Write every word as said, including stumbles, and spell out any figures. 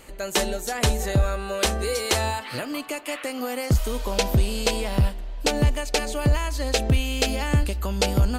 Tan celosas y se va a morder. La única que tengo eres tú, confía. No le hagas caso a las espías, que conmigo no